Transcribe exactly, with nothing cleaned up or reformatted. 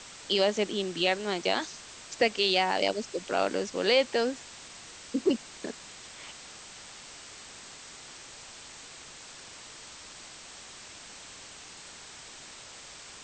iba a ser invierno allá, hasta que ya habíamos comprado los boletos.